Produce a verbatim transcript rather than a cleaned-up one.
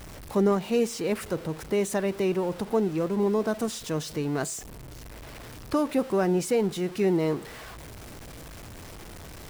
この兵士 F と特定されている男によるものだと主張しています。当局はにせんじゅうきゅうねん、